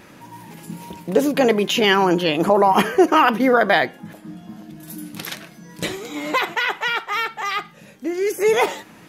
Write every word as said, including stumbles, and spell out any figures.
This is going to be challenging. Hold on. I'll be right back. Did you see that?